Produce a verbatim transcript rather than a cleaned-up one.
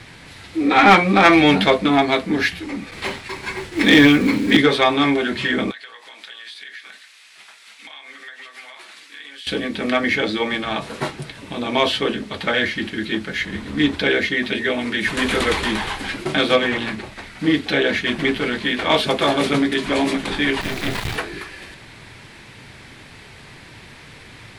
Nem, nem mondhatnám, hát most én igazán nem vagyok híve neked a kontenyésztésnek. Meg, meg ma én szerintem nem is ez dominál, hanem az, hogy a teljesítő képesség. Mit teljesít egy galamb és mit örökít, ez a lényeg. Mit teljesít, mit örökít, az határozza meg egy galambnak az értékét.